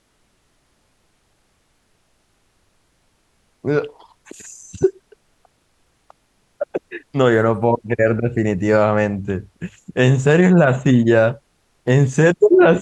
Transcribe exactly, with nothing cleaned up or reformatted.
No, yo no puedo creer definitivamente. ¿En serio es la silla? ¿En serio es la